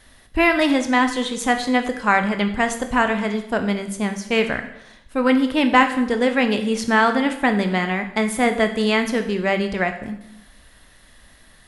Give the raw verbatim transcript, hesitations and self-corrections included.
Apparently his master's reception of the card had impressed the powder-headed footman in Sam's favor, for when he came back from delivering it he smiled in a friendly manner and said that the answer would be ready directly.